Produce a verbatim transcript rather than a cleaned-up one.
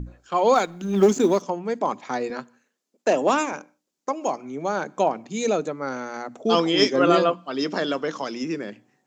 เขาอ่ะรู้สึกว่าเขาไม่ปลอดภัยนะแต่ว่าต้องบอกงี้ว่าก่อนที่เราจะมาพูดเอางี้เวลาเราขอลี้ภัยเราไปขอลี้ที่ไหน